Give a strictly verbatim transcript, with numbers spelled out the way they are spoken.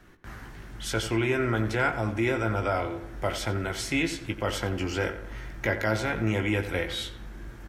Se solien menjar el dia de Nadal, per Sant Narcís i per Sant Josep, que a casa n'hi havia tres.